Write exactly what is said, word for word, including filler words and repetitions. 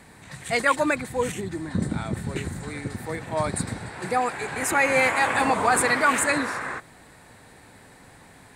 Então como é que foi o vídeo, mesmo? Ah, foi, foi, foi ótimo. Então isso aí é, é uma boa cena, então vocês